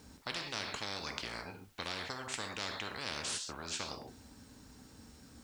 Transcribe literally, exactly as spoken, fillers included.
I did not call again, but I heard from Doctor S the result.